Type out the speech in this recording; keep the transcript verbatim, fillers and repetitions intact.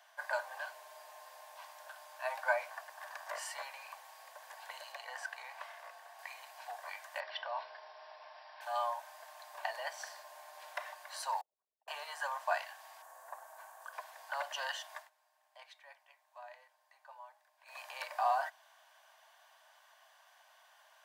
the terminal and write cd desk top desktop now ls. So here is our file. Now just extract it by the command tar